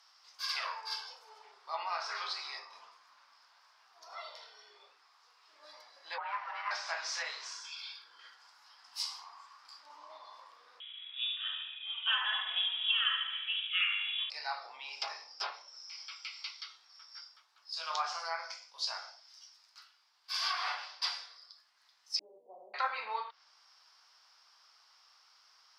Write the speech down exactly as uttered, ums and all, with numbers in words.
Bien. Vamos a hacer lo siguiente. Le voy a poner hasta el seis. Que la vomite. Se lo vas a dar, o sea, si en cuarenta minutos